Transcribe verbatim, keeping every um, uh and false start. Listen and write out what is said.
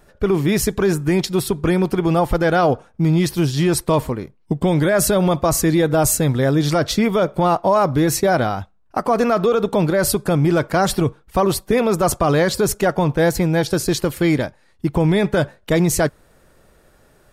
pelo vice-presidente do Supremo Tribunal Federal, ministro Dias Toffoli. O Congresso é uma parceria da Assembleia Legislativa com a O A B Ceará. A coordenadora do Congresso, Camila Castro, fala os temas das palestras que acontecem nesta sexta-feira e comenta que a iniciativa